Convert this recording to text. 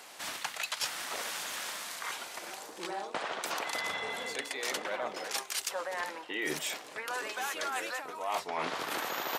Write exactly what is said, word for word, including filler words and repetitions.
sixty-eight, right on there. Killed an enemy. Huge. Reloading. That was the last one.